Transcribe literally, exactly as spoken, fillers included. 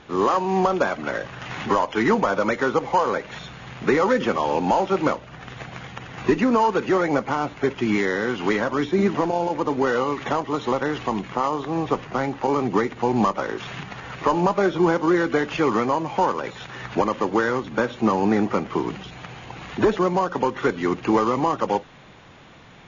Lum and Abner, brought to you by the makers of Horlicks, the original malted milk. Did you know that during the past fifty years, we have received from all over the world countless letters from thousands of thankful and grateful mothers, from mothers who have reared their children on Horlicks, one of the world's best-known infant foods. This remarkable tribute to a remarkable